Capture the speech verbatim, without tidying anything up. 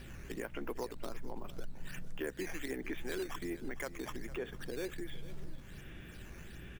Για αυτό είναι το πρώτο που να θυμόμαστε. Και επίσης η Γενική Συνέλευση με κάποιες ειδικές εξαιρέσεις